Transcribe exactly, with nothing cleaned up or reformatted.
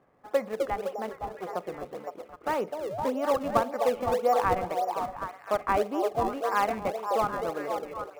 rapid replenishment in case of emergency. Right? So here only one preparation is there, iron dextron. For I V, only iron dextron is available.